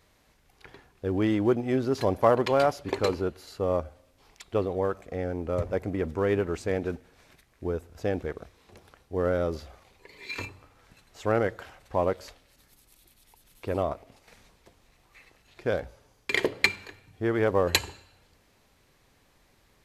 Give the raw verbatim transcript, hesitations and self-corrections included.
We wouldn't use this on fiberglass because it uh, doesn't work, and uh, that can be abraded or sanded with sandpaper. Whereas ceramic products cannot. Okay, here we have our